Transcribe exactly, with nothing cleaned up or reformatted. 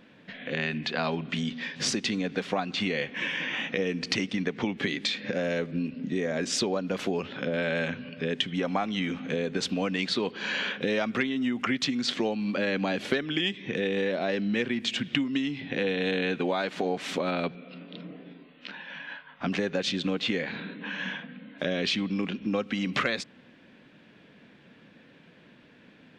and I would be sitting at the front here and taking the pulpit. Um, yeah, it's so wonderful uh, uh, to be among you uh, this morning. So uh, I'm bringing you greetings from uh, my family. Uh, I am married to Tumi, uh, the wife of, uh, I'm glad that she's not here. Uh, she would not, not be impressed.